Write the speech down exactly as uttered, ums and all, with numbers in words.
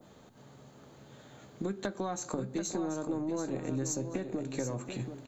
будь так ласково песня на родном море лесопед маркировки